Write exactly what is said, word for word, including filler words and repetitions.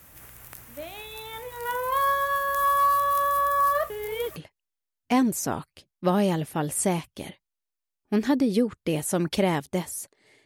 En sak var i alla fall säker. Hon hade gjort det som krävdes.